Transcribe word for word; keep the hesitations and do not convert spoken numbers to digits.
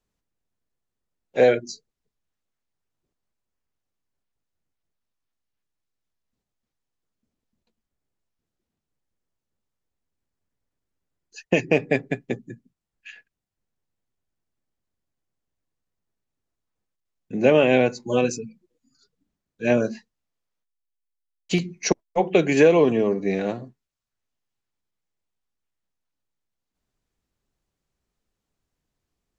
Evet. Değil mi? Evet, maalesef. Evet. Ki çok, çok da güzel oynuyordu ya.